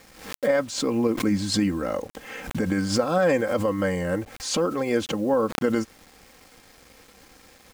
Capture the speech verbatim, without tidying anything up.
Absolutely zero. The design of a man certainly is to work. The